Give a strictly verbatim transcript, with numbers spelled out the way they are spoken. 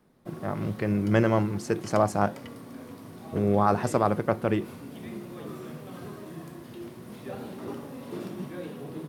يعني ممكن مينيمم ست سبع ساعات، وعلى حسب على فكرة الطريق.